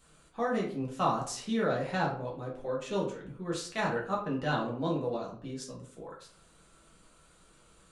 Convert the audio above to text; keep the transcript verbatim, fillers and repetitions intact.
Heart-aching thoughts here I had about my poor children, who were scattered up and down among the wild beasts of the forest.